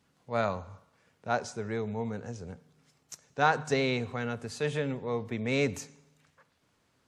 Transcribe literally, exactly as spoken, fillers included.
Well, that's the real moment, isn't it? That day when a decision will be made.